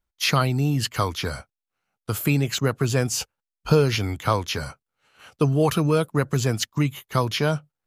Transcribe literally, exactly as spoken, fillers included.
Chinese culture. The phoenix represents Persian culture. The waterwork represents Greek culture.